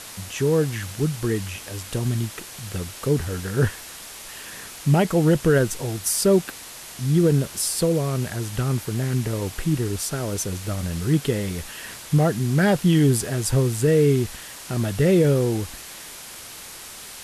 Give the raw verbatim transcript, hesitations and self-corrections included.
George Woodbridge as Dominique the Goatherder, Michael Ripper as Old Soak, Ewan Solon as Don Fernando, Peter Salas as Don Enrique, Martin Matthews as Jose Amadeo,